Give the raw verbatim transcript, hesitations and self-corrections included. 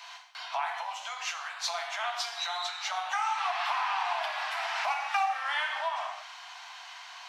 High post Dusher inside Johnson. Johnson shot. Got the foul! Another and one.